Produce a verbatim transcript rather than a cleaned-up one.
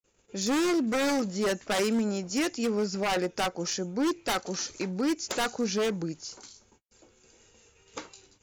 Жил-был дед по имени Дед, его звали так уж и быть, так уж и быть, так уже быть.